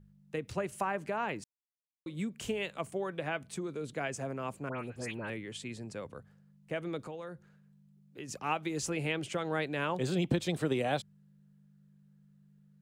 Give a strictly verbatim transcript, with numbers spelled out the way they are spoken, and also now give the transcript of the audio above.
They play five guys. You can't afford to have two of those guys have an off night on the same night. Your season's over. Kevin McCullough is obviously hamstrung right now. Isn't he pitching for the Astros?